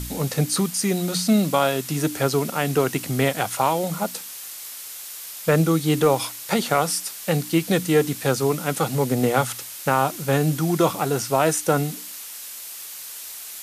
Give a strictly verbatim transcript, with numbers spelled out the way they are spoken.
und hinzuziehen müssen, weil diese Person eindeutig mehr Erfahrung hat. Wenn du jedoch Pech hast, entgegnet dir die Person einfach nur genervt: Na, wenn du doch alles weißt, dann